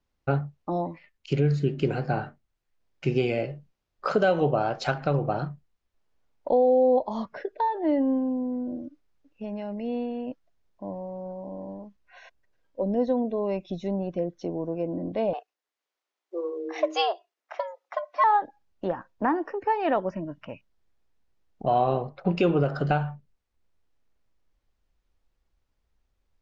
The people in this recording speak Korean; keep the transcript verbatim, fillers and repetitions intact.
어, 기를 수 있긴 하다. 그게 크다고 봐, 작다고 봐. 어, 아, 크다는 개념이, 어, 어느 정도의 기준이 될지 모르겠는데, 크지? 음, 큰, 큰 편이야. 나는 큰 편이라고 생각해. 어, 토끼보다 크다?